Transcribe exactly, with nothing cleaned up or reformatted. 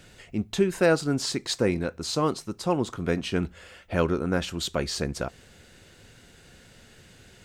in two thousand sixteen at the Science of the Tunnels convention held at the National Space Centre.